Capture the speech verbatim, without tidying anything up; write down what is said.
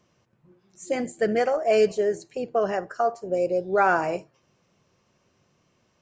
Since the Middle Ages people have cultivated rye.